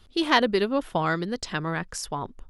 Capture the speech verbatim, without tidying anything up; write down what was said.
He had a bit of a farm in the tamarack swamp.